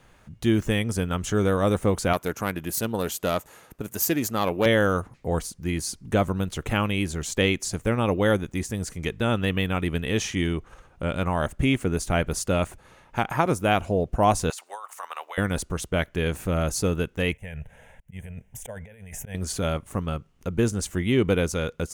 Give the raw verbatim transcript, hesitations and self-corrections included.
do things, and I'm sure there are other folks out there trying to do similar stuff, but if the city's not aware, or these governments or counties or states, if they're not aware that these things can get done, they may not even issue uh, an R F P for this type of stuff. How, how does that whole process work from an awareness perspective uh, so that they can you can start getting these things uh, from a, a business for you, but as a, a